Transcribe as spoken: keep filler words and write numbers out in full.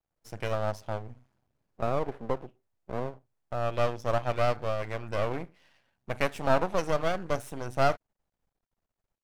بس كده مع اصحابي. أعرف البابل. أه. آه لا بصراحة لعبة جامدة أوي، ما كانتش معروفة زمان بس من ساعة